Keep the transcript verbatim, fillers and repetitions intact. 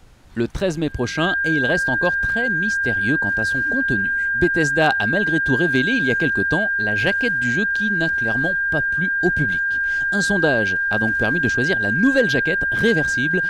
le treize mai prochain et il reste encore très mystérieux quant à son contenu. Bethesda a malgré tout révélé il y a quelque temps la jaquette du jeu qui n'a clairement pas plu au public. Un sondage a donc permis de choisir la nouvelle jaquette réversible